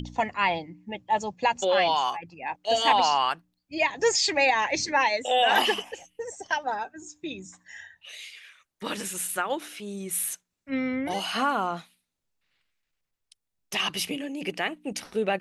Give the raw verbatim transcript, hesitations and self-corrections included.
von allen. Mit, also Platz oh. eins bei dir. Das oh. habe ich. Ja, das ist schwer, ich weiß. Oh. Ne? Das ist Hammer, das ist fies. Boah, das ist saufies. Mhm. Oha. Da habe ich mir noch nie Gedanken drüber